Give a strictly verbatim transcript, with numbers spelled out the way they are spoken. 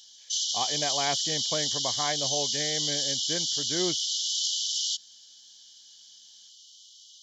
uh, in that last game, playing from behind the whole game and, and didn't produce.